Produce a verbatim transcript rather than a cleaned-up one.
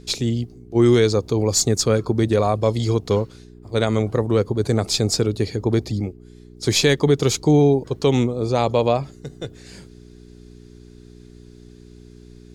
šlí, bojuje za to vlastně, co jakoby dělá, baví ho to a hledáme opravdu jakoby ty nadšence do těch jakoby týmů. Což je jakoby trošku potom zábava.